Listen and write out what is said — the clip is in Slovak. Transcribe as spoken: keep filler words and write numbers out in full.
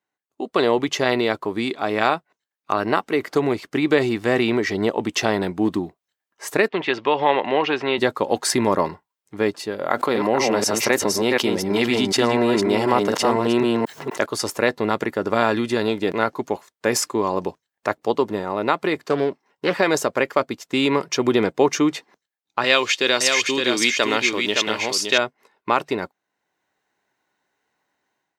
Úplne obyčajní ako vy a ja, ale napriek tomu ich príbehy verím, že neobyčajné budú. Stretnutie s Bohom môže znieť ako oxymoron. Veď ako je možné sa stretnúť s niekým neviditeľným, nehmatateľným, ako sa stretnú napríklad dvaja ľudia niekde na nákupoch v Tesku alebo tak podobne. Ale napriek tomu nechajme sa prekvapiť tým, čo budeme počuť. A ja už teraz v štúdiu vítam našho dnešného hostia, Martina.